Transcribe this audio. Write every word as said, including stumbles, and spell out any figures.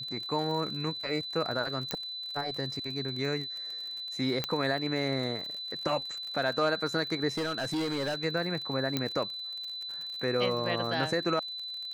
que como nunca he visto Attack on Titan, Shingeki no Kyojin. Sí, es como el anime top para todas las personas que crecieron así de mi edad viendo anime, es como el anime top. Pero no sé, tú lo